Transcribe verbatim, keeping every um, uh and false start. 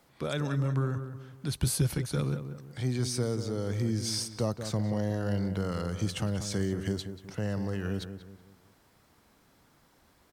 but I don't remember the specifics of it. He just says uh, he's stuck somewhere and uh, he's trying to save his family or his